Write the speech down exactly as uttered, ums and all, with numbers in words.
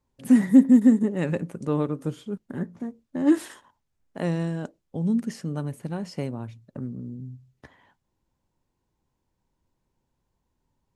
Evet, doğrudur. Ee, Onun dışında mesela şey var. Hmm,